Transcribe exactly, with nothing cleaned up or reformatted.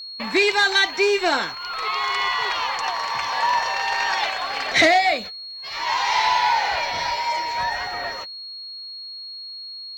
Viva la diva! Hey!